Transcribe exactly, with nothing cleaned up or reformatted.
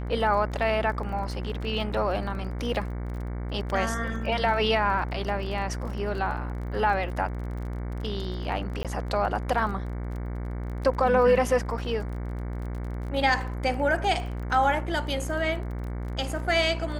y la otra era como seguir viviendo en la mentira. Y pues ah. él había él había escogido la, la verdad. Y ahí empieza toda la trama. ¿Tú cuál lo hubieras escogido? Mira, te juro que ahora que lo pienso ver, eso fue como